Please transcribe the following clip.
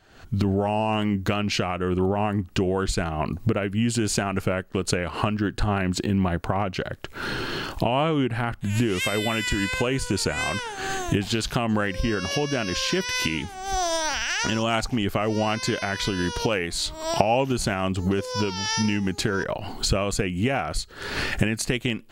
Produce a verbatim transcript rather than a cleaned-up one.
the wrong gunshot or the wrong door sound, but I've used this sound effect, let's say a hundred times in my project. All I would have to do if I wanted to replace the sound is just come right here and hold down the shift key, and it'll ask me if I want to actually replace all the sounds with the new material. So I'll say yes, and it's taken